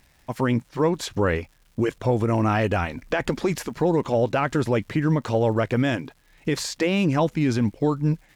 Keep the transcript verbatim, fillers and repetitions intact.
offering throat spray with povidone iodine. That completes the protocol doctors like Peter McCullough recommend. If staying healthy is important,